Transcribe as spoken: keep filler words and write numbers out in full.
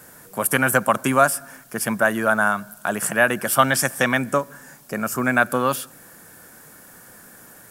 cuestiones deportivas que siempre ayudan a aligerar y que son ese cemento que nos unen a todos.